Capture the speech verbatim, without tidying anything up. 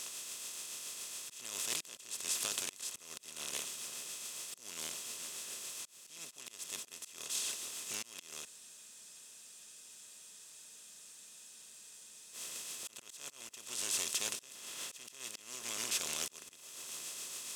Ne-a oferit aceste sfaturi extraordinare. unu. Timpul este prețios, nu-l irosiți. Într-o seară au început să se certe și în cele din urmă nu și-au mai vorbit.